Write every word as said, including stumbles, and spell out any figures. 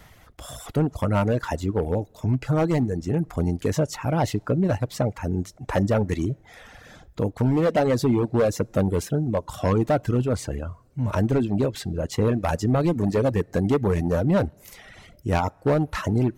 모든 권한을 가지고 공평하게 했는지는 본인께서 잘 아실 겁니다. 협상 단, 단장들이. 또 국민의당에서 요구했었던 것은 뭐 거의 다 들어줬어요. 뭐 안 들어준 게 없습니다. 제일 마지막에 문제가 됐던 게 뭐였냐면 야권 단일